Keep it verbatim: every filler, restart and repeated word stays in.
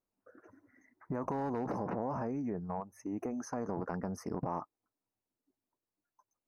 有個老婆婆喺元朗紫荊西路等緊小巴